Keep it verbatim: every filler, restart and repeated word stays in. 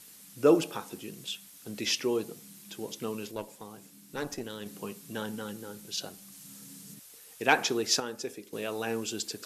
those pathogens and destroy them to what's known as log five, ninety-nine point nine nine nine percent. It actually scientifically allows us to